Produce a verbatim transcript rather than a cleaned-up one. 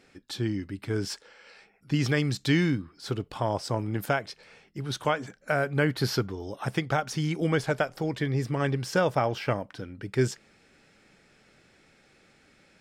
too, because these names do sort of pass on. And in fact, it was quite uh, noticeable. I think perhaps he almost had that thought in his mind himself, Al Sharpton, because